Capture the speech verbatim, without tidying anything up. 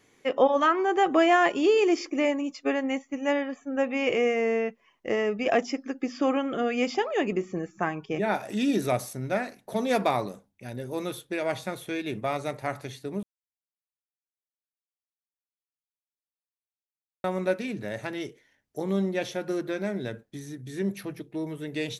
E, oğlanla da bayağı iyi ilişkilerini hiç böyle nesiller arasında bir e, e, bir açıklık, bir sorun e, yaşamıyor gibisiniz sanki. Ya iyiyiz aslında. Konuya bağlı. Yani onu bir baştan söyleyeyim. Bazen tartıştığımız anlamında değil de hani onun yaşadığı dönemle biz, bizim çocukluğumuzun gençliğimizin